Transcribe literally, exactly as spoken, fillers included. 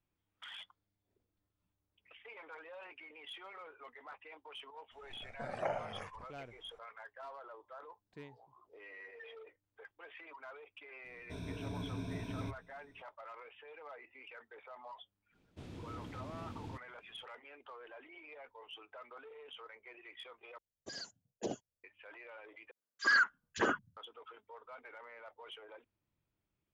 Sí, en realidad desde que inició lo, lo que más tiempo llevó fue llenar el espacio, claro. Que eso no acaba, Lautaro. Sí. Eh, después sí, una vez que empezamos a utilizar la cancha para reserva, y sí, ya empezamos con los trabajos, con el asesoramiento de la liga, consultándole sobre en qué dirección digamos, salir a la habilitación. Nosotros fue importante también el apoyo de la liga.